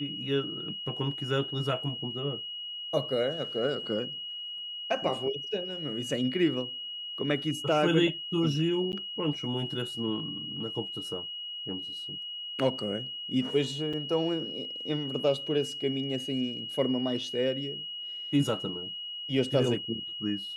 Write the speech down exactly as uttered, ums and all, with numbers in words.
e, e, para quando quiser utilizar como computador. Ok, ok, ok. É pá, Mas boa cena, meu. Isso é incrível. Como é que isso mas está a foi daí que acontecer? surgiu, pronto, o meu interesse no- na computação, digamos assim. Ok. E depois, então, en- enverdaste por esse caminho assim, de forma mais séria. Exatamente. E hoje Tirei estás um aqui. curso disso.